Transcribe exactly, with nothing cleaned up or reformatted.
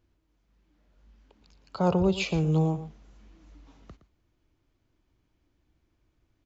короче но